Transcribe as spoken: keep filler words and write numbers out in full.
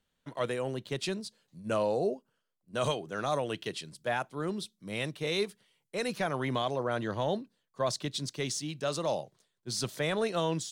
Are they only kitchens? No, no, they're not only kitchens. Bathrooms, man cave, any kind of remodel around your home, Cross Kitchens K C does it all. This is a family-owned